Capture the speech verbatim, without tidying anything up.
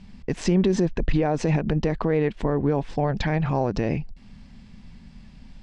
It seemed as if the piazza had been decorated for a real Florentine holiday.